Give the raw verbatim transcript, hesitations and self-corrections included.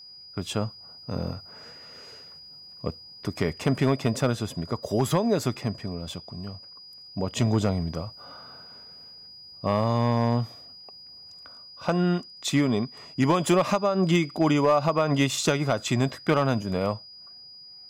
그렇죠. 어, 어떻게 캠핑은 괜찮으셨습니까? 고성에서 캠핑을 하셨군요. 멋진 고장입니다. 아, 한지우님, 이번 주는 하반기 꼬리와 하반기 시작이 같이 있는 특별한 한 주네요.